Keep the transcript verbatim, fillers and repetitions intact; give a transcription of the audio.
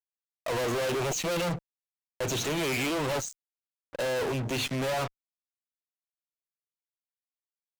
Aber so, also, was ich meine, als du Stimme gegeben hast, äh, und dich mehr